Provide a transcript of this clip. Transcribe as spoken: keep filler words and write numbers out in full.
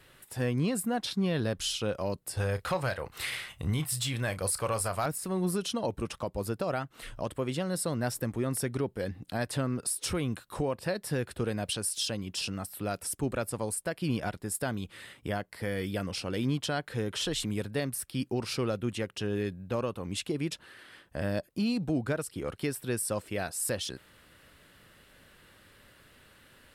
nieznacznie lepszy od coveru. Nic dziwnego, skoro za warstwę muzyczną, oprócz kompozytora, odpowiedzialne są następujące grupy. Atom String Quartet, który na przestrzeni trzynastu lat współpracował z takimi artystami jak Janusz Olejniczak, Krzesimir Dębski, Urszula Dudziak czy Dorota Miśkiewicz i bułgarskiej orkiestry Sofia Seszy.